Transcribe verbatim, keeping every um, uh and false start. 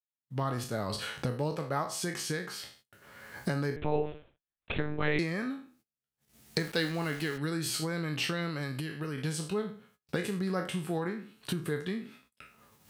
body styles. They're both about six six, and they both can weigh in. If they want to get really slim and trim and get really disciplined, they can be like two forty, two fifty.